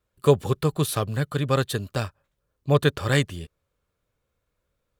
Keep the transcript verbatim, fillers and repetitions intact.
ଏକ ଭୂତକୁ ସାମ୍ନା କରିବାର ଚିନ୍ତା ମୋତେ ଥରାଇଦିଏ।